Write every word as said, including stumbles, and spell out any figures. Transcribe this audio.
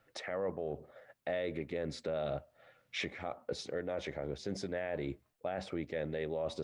terrible egg against uh, Chicago, or not Chicago, Cincinnati last weekend. They lost a